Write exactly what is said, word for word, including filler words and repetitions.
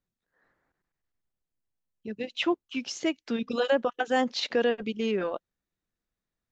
Ya böyle çok yüksek duygulara bazen çıkarabiliyor.